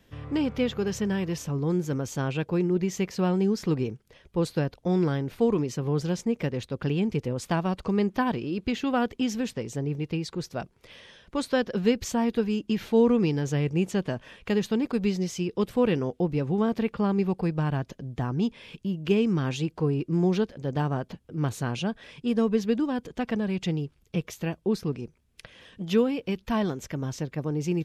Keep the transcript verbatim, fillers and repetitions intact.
Ne je teško da se najde salon za masaža koji nudi seksualni uslugi. Postojat online forumi za возрастни, каде што клиентите оставаат коментари и пишуваат извештаи за нивните искуства. Постојат веб-сајтови и форуми на заедницата, каде што некои бизниси отворено објавуваат реклами во кои барат дами и геј мажи кои можат да даваат масажа и да обезбедуваат така наречени екстра услуги. Joy е тајландска масерка во незините